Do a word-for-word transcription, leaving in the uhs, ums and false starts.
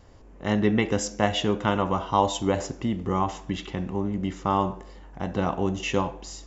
and they make a special kind of a house recipe broth which can only be found at their own shops.